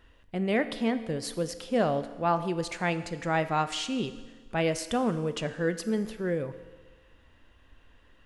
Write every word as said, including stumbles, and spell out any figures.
And there Canthus was killed while he was trying to drive off sheep by a stone which a herdsman threw.